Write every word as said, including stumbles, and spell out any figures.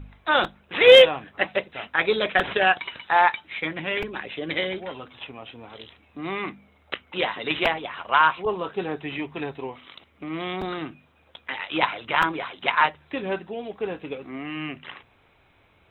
اه زين. اقول لك هسه آه شنهي مع شنهي. والله تمشي مع شنهي عريس. امم يا هلجة يا حراح. والله كلها تجي وكلها تروح. امم يا هالقام يا هالقعد. كلها تقوم وكلها تقعد. امم